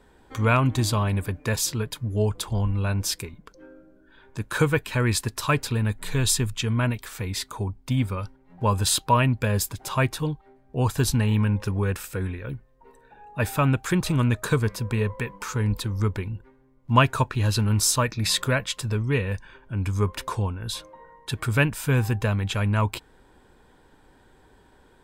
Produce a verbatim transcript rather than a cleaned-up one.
brown design of a desolate, war-torn landscape. The cover carries the title in a cursive Germanic face called Diva, while the spine bears the title, author's name and the word folio. I found the printing on the cover to be a bit prone to rubbing. My copy has an unsightly scratch to the rear and rubbed corners. To prevent further damage, I now keep